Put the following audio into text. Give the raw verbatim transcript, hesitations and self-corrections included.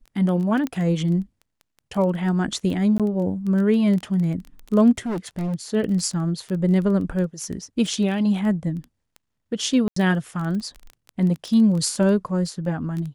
and on one occasion told how much the amiable Marie Antoinette longed to expend certain sums for benevolent purposes, if she only had them. But she was out of funds, and the king was so close about money.